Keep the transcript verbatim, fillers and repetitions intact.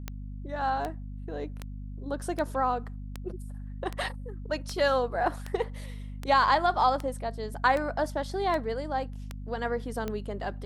Yeah, he like looks like a frog. Like, chill, bro. Yeah, I love all of his sketches. I especially I really like whenever he's on Weekend Update.